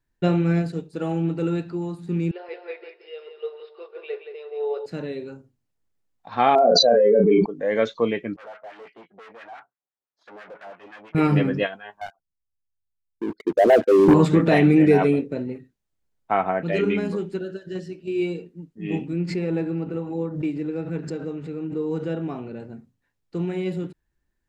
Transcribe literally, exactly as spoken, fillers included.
मतलब मैं सोच रहा हूँ, मतलब एक वो सुनीला हाईफाई टेक है, मतलब उसको कर लेते हैं, वो अच्छा रहेगा। हाँ, अच्छा रहेगा, बिल्कुल रहेगा उसको, लेकिन थोड़ा पहले टिप दे देना, समय बता देना कि हाँ कितने हाँ बजे आना है। ठीक है ना, तो हाँ, उसको उसमें टाइम टाइमिंग से दे ना देंगे अपन। पहले। हाँ, हाँ, मतलब मैं टाइमिंग। सोच रहा था जैसे कि जी। बुकिंग से अलग, मतलब वो डीजल का खर्चा कम से कम दो हजार मांग रहा था। तो मैं ये सोच